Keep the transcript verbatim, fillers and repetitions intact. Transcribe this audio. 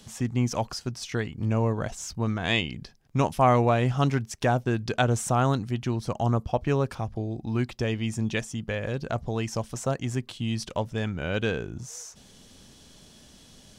Sydney's Oxford Street, no arrests were made. Not far away, hundreds gathered at a silent vigil to honour popular couple Luke Davies and Jessie Baird. A police officer is accused of their murders.